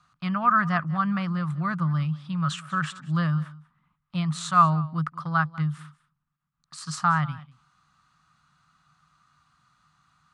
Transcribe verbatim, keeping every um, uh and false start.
In order that one may live worthily, he must first live in so with collective society.